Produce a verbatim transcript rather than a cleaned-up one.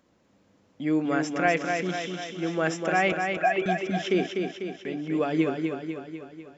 You must try fish. You must try fish when you are here.